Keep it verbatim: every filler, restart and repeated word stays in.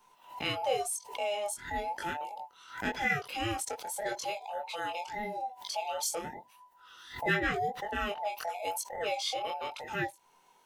and this is Homecoming, a podcast to facilitate your journey home to yourself. Now, I will provide weekly inspiration and mental health